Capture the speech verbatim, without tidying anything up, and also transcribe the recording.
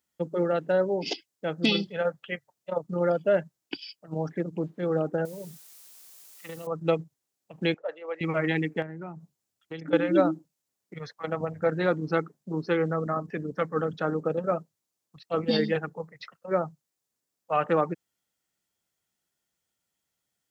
ऊपर उड़ाता है वो, या फिर हम्म, मेरा ट्रिप उसमें उड़ाता है, और मोस्टली तो खुद पे उड़ाता है वो। फिर ना मतलब अपने एक अजीब-अजीब आइडिया लेके आएगा, फ़ेल करेगा, हम्म, फिर उसको ना बंद कर देगा, दूसरा दूसरे ना नाम से दूसरा प्रोडक्ट चालू करेगा, उसका भी हम्म। आइडिया सबको पिच करेगा, वहाँ से वापस